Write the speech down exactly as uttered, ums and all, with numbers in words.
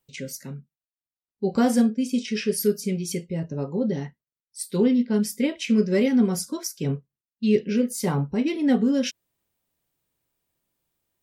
прическам. Указом тысяча шестьсот семьдесят пятого года стольникам, стряпчим и дворянам московским и жильцам повелено было